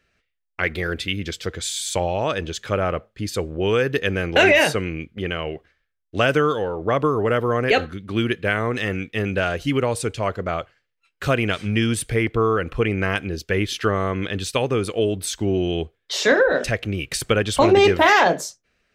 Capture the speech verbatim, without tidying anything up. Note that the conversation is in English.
I guarantee he just took a saw and just cut out a piece of wood and then laid oh, yeah. some, you know, leather or rubber or whatever on it yep. and g- glued it down. And and uh, he would also talk about cutting up newspaper and putting that in his bass drum and just all those old school sure. techniques. But I just wanted Homemade to give pads.